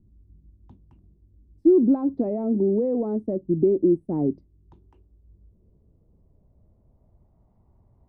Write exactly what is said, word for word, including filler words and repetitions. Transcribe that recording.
Two black triangle wey one circle dey inside.